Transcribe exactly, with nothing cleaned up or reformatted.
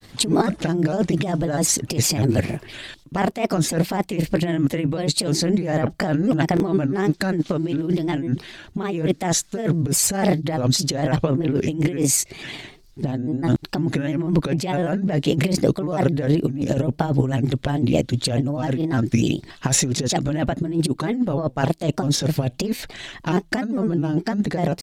Jumat tanggal tiga belas Desember. Partai Konservatif Perdana Menteri Boris Johnson diharapkan akan memenangkan pemilu dengan mayoritas terbesar dalam sejarah pemilu Inggris. Dan kemungkinan membuka jalan bagi Inggris untuk keluar dari Uni Eropa bulan depan, yaitu Januari nanti. Hasil jajak pendapat menunjukkan bahwa Partai Konservatif akan memenangkan tiga ratus